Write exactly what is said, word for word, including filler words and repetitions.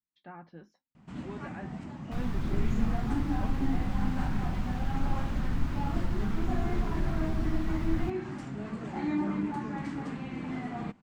Staates wurde als polnisches